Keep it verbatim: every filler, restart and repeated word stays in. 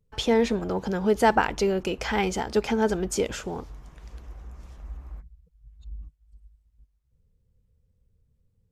片什么的，我可能会再把这个给看一下，就看他怎么解说。